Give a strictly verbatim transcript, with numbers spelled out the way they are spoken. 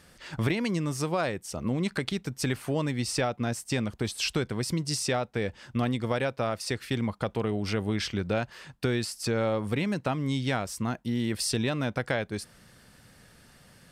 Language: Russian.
Время не называется, но у них какие-то телефоны висят на стенах. То есть что это, восьмидесятые, но они говорят о всех фильмах, которые уже вышли, да. То есть э, время там не ясно, и вселенная такая, то есть